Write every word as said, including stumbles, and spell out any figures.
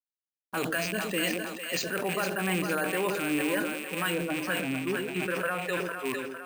El que has de fer és preocupar-te menys de la teua família, mai he pensat en tu, i preparar el teu futur.